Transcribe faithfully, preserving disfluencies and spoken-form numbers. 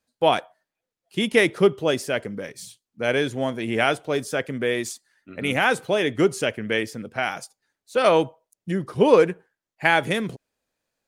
But Kike could play second base. That is one that he has played second base, mm-hmm. and he has played a good second base in the past. So you could have him play